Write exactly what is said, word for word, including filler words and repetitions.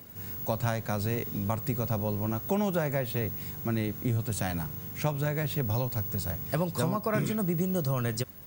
কথায় কাজে বাড়তি কথা বলবো না, কোনো জায়গায় সে মানে ই হতে চায় না, সব জায়গায় সে ভালো থাকতে চায় এবং ক্ষমা করার জন্য বিভিন্ন ধরনের